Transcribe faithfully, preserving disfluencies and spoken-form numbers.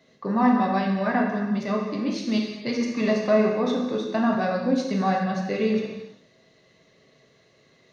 kui maailmavaimu äratundmise optimismi, teisest küljest tajub osutust tänapäeva kunstimaailma steriilsust.